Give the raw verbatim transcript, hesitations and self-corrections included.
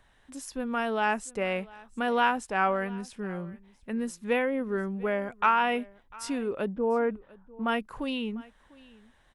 This has been my last day, my last hour in this room, in this very room where I, too, adored my queen.